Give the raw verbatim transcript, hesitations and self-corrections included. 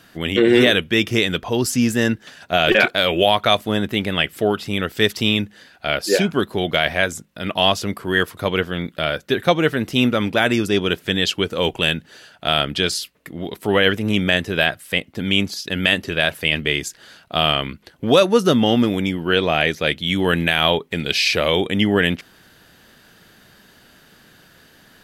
when he, mm-hmm. he had a big hit in the postseason, uh, yeah. a walk-off win, I think in like fourteen or fifteen. Uh, yeah. Super cool guy, has an awesome career for a couple different, uh, a couple different teams. I'm glad he was able to finish with Oakland, um, just for what everything he meant to that fan, to means and meant to that fan base. Um, what was the moment when you realized like you were now in the show and you were in?